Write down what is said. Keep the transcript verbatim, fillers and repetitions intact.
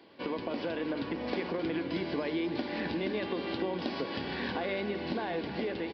В поджаренном песке, кроме любви твоей, мне нету солнца, а я не знаю, где ты.